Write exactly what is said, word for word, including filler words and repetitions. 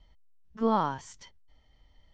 glossed,